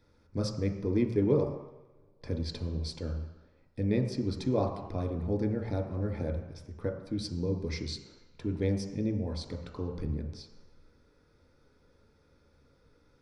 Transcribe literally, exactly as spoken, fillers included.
Must make believe they will. Teddy's tone was stern, and Nancy was too occupied in holding her hat on her head as they crept through some low bushes to advance any more skeptical opinions.